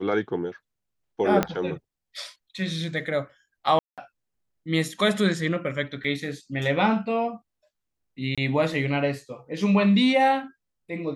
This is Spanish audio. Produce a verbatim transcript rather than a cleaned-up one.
hablar y comer por Ah, la pues chamba. sí, sí, sí, sí, te creo. Ahora, mi, es- ¿cuál es tu desayuno perfecto? Que dices, me levanto y voy a desayunar esto. Es un buen día, tengo